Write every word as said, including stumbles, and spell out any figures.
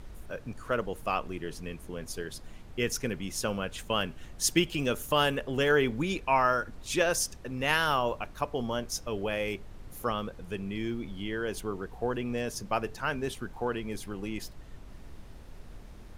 uh, incredible thought leaders and influencers. It's going to be so much fun. Speaking of fun, Larry, we are just now a couple months away from the new year as we're recording this. And by the time this recording is released,